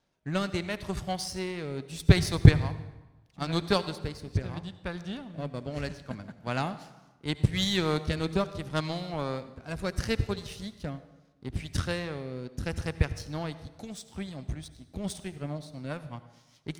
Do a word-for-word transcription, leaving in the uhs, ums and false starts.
l'un des maîtres français euh, du space opéra, un auteur de space opéra. Je t'avais dit de pas le dire. Mais... Oh, bah bon, on l'a dit quand même. Voilà. Et puis, euh, qui est un auteur qui est vraiment euh, à la fois très prolifique et puis très, euh, très, très pertinent et qui construit en plus, qui construit vraiment son œuvre et qui